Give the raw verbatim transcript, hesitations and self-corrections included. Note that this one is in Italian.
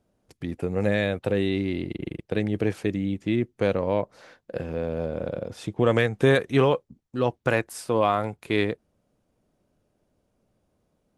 capito? Non è tra i, tra i miei preferiti, però eh, sicuramente io lo, lo apprezzo anche